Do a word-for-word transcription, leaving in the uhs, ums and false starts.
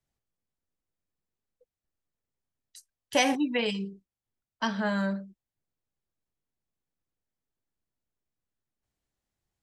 Quer viver. Aham.